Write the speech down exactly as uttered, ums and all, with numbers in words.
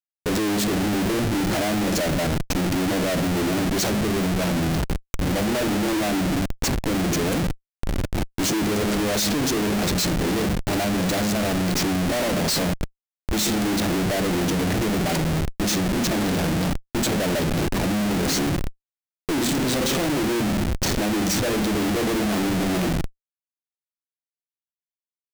jadi sebelum itu dikarang mencatat di negara dunia pusat pemerintahan bangla dengan kunci sudah berhasil jadi asal sebagai alam jasa cinta rasa isi cari baru jadi kehidupan isi cari lagi coba lagi kami berisi isi sesuatu ini dan saya juga berdua dengan